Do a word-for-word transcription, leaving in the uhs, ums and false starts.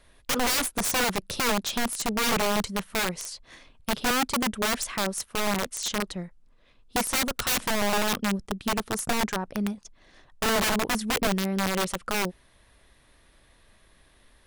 At last the son of a king chanced to wander into the forest, and came into the dwarf's house for a night's shelter. He saw the coffin on the mountain with the beautiful snowdrop in it, and read what was written there in letters of gold.